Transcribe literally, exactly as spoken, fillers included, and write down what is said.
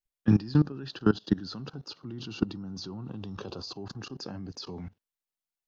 In diesem Bericht wird die gesundheitspolitische Dimension in den Katastrophenschutz einbezogen.